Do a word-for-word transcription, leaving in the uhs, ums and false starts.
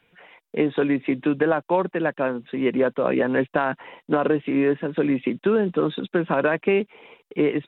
en solicitud de la Corte. La Cancillería todavía no está, no ha recibido esa solicitud, entonces pues habrá que eh,